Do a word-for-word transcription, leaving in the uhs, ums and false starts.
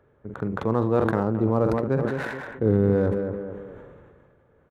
كنت وانا صغير كان عندي مرض كده. آه،